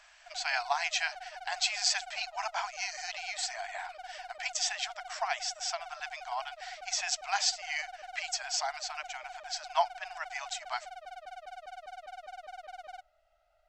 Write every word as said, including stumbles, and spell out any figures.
say Elijah. And Jesus says, Pete, what about you? Who do you say I am? And Peter says, you're the Christ, the Son of the living God. And he says, blessed are you, Peter, Simon, son of Jonah, for this has not been revealed to you by...